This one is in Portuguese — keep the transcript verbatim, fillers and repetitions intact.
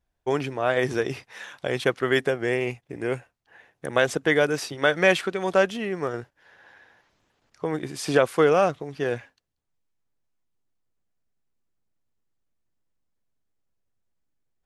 Bom demais, aí a gente aproveita bem, entendeu? É mais essa pegada assim. Mas México eu tenho vontade de ir, mano. Como, você já foi lá? Como que é?